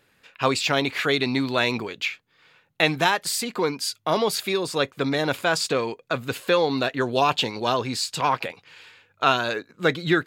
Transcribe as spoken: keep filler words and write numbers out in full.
how he's trying to create a new language. And that sequence almost feels like the manifesto of the film that you're watching while he's talking. Uh, like you're